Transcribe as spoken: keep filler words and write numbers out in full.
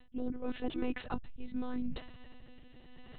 Lord Rufford makes up his mind.